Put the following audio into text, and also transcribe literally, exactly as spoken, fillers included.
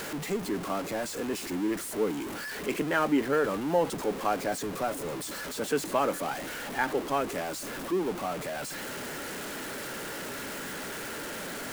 take your podcast and distribute it for you. It can now be heard on multiple podcasting platforms such as Spotify, Apple Podcasts, Google Podcasts,